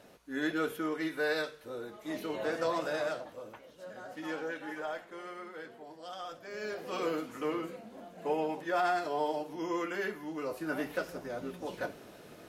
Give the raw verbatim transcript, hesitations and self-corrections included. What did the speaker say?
Une souris verte qui sautait dans l'herbe, tirait du la queue et fondra des œufs bleus. Combien en voulez-vous? Alors s'il y en avait quatre, c'était un, deux, trois, quatre.